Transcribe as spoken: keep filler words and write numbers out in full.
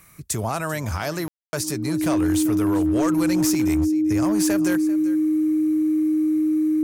To honoring highly requested new colors for their award-winning seating, they always have their